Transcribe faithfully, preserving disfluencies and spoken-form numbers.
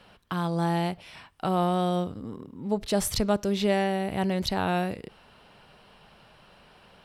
ale uh, občas třeba to, že já nevím, třeba